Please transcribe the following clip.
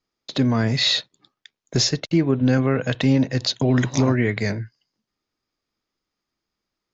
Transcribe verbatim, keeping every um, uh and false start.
demise, the city would never attain its old glory again.